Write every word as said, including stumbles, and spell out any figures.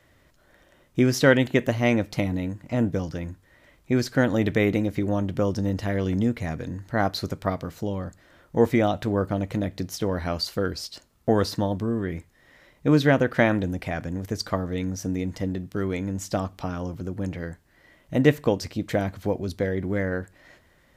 He was starting to get the hang of tanning and building. He was currently debating if he wanted to build an entirely new cabin, perhaps with a proper floor, or if he ought to work on a connected storehouse first, or a small brewery. It was rather crammed in the cabin, with its carvings and the intended brewing and stockpile over the winter, and difficult to keep track of what was buried where,